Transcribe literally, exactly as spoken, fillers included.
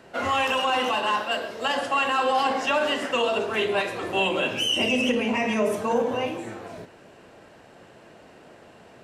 Mind away by that, but let's find out what our judges thought of the prefect's performance. Judges, can we have your score, please?